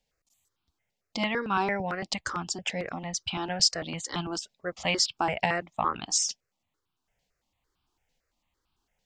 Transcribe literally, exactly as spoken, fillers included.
Dittermeier wanted to concentrate on his piano studies and was replaced by Ad Wammes.